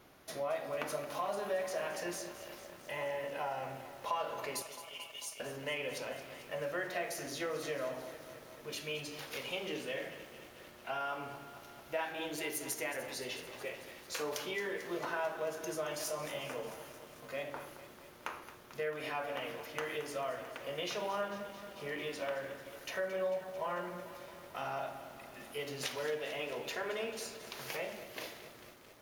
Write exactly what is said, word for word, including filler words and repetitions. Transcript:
Why? When it's on positive x-axis and um, positive, okay, so that is the negative side, and the vertex is zero, zero, which means it hinges there. Um, that means it's in standard position. Okay. So here we'll have, let's design some angle. Okay. There we have an angle. Here is our initial arm. Here is our terminal arm. Uh, it is where the angle terminates. Okay.